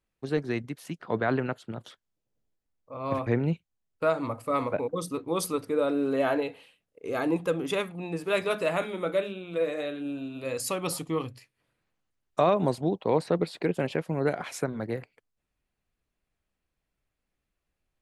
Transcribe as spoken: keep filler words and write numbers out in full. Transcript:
نموذج زي الديب سيك هو بيعلم نفسه بنفسه. انت اه، فاهمني؟ فاهمك فاهمك وصلت وصلت كده ال- يعني يعني انت شايف بالنسبه لك دلوقتي اهم مجال ال- السايبر سيكيورتي. اه مظبوط، هو السايبر سكيورتي انا شايف انه ده احسن مجال.